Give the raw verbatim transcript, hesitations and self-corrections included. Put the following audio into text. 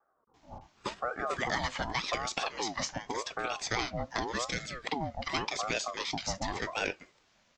Obwohl alle Verbrecher des Gefängnisses wissen, dass die Polizei August dazu bringt, das Westmächte zu vergelten.